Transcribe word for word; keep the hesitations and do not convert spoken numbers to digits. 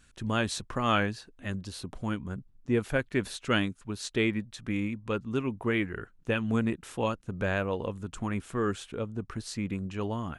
To my surprise and disappointment, the effective strength was stated to be but little greater than when it fought the battle of the twenty-first of the preceding July.